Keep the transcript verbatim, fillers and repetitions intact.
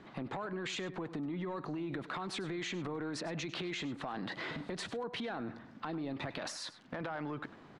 in partnership with the New York League of Conservation Voters Education Fund. It's four p m I'm Ian Peckus. And I'm Luke